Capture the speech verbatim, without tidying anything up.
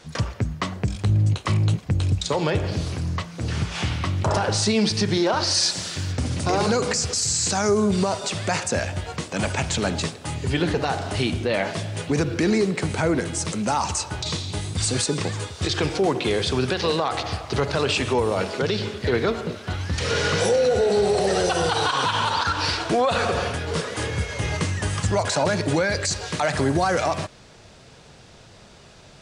So, mate, that seems to be us. It um, looks so much better than a petrol engine. If you look at that heat there. With a billion components and that, so simple. It's got forward gear, so with a bit of luck, the propeller should go around. Ready? Here we go. Oh! It's rock solid, it works. I reckon we wire it up.